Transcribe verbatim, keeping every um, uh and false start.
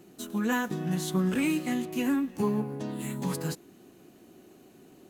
Su lado me sonríe el tiempo, le gusta